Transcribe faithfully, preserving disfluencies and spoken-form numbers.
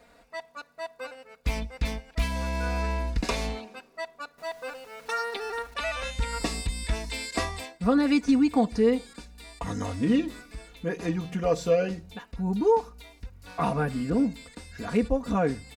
Vous en avez-y oui compté? Un année? Mais et où tu l'as ça? Bah, au bourg. Ah bah dis donc, je l'aurais pas cru.